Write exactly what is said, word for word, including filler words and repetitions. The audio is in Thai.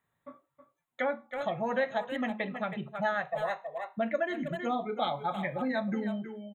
ก็ขอโทษด้วยครับที่มันเป็นความผิดพลาดแต่ว่ามันก็ไม่ได้ผิดทุกรอบหรือเปล่าครับเนี่ยก็พยายามดู